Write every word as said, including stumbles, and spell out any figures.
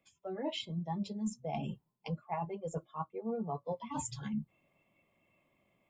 flourish in Dungeness Bay, and crabbing is a popular local pastime.